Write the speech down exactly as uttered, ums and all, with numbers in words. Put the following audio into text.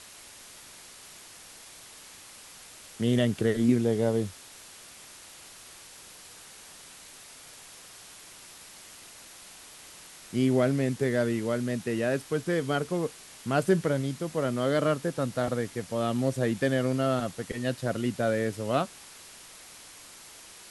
Mira, increíble, Gaby. Igualmente, Gaby, igualmente. Ya después te marco más tempranito para no agarrarte tan tarde, que podamos ahí tener una pequeña charlita de eso, ¿va?